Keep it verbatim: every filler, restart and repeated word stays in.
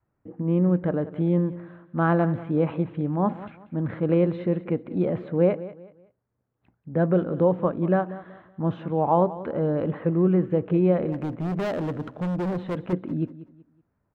اتنين وتلاتين معلم سياحي في مصر من خلال شركة اي اسواق، ده بالإضافة إلى مشروعات الحلول الذكية الجديدة اللي بتقوم بها شركة اي